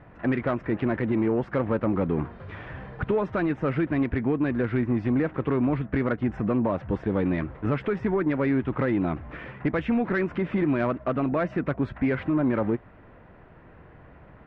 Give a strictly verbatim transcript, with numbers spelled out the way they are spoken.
Американской киноакадемии «Оскар» в этом году. Кто останется жить на непригодной для жизни земле, в которую может превратиться Донбасс после войны? За что сегодня воюет Украина? И почему украинские фильмы о Донбассе так успешны на мировых